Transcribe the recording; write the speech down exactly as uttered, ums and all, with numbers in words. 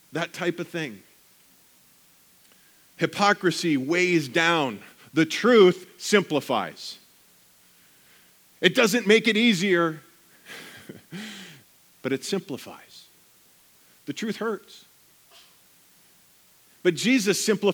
That type of thing. Hypocrisy weighs down. The truth simplifies. It doesn't make it easier, but it simplifies. The truth hurts. But Jesus simplifies